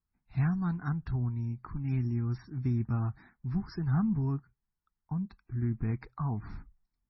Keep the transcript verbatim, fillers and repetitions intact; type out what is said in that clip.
Hermann Antoni Cornelius Weber wuchs in Hamburg und Lübeck auf.